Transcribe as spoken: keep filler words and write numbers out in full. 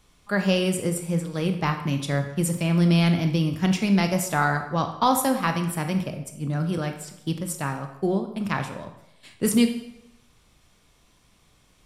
Parker Hayes is his laid-back nature. He's a family man and being a country megastar while also having seven kids. You know he likes to keep his style cool and casual. This new